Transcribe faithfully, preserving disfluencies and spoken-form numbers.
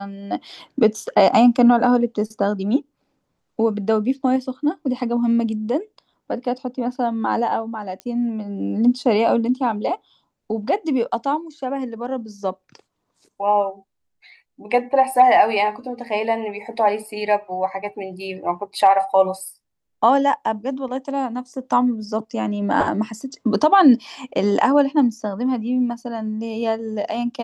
بتس... ايا كان نوع القهوه اللي بتستخدميه، وبتدوبيه في ميه سخنه، ودي حاجه مهمه جدا. بعد كده تحطي مثلا معلقه او معلقتين من اللي انت شاريه او اللي انت عاملاه، وبجد بيبقى طعمه شبه اللي بره بالظبط. واو، بجد طلع سهل قوي. انا كنت متخيله ان بيحطوا عليه سيرب وحاجات من دي، ما كنتش اعرف خالص. اه لا بجد والله طلع نفس الطعم بالظبط، يعني ما ما حسيتش طبعا. القهوه اللي احنا بنستخدمها دي مثلا اللي هي ال- ايا كان